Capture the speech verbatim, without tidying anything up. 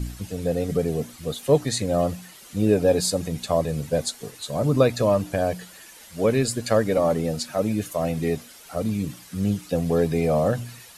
something that anybody was focusing on, neither that is something taught in the vet school. So I would like to unpack, what is the target audience? How do you find it? How do you meet them where they are?